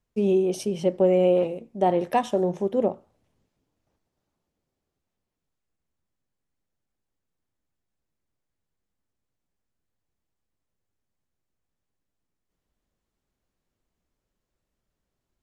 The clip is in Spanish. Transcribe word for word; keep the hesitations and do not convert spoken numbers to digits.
si, si se puede dar el caso en un futuro.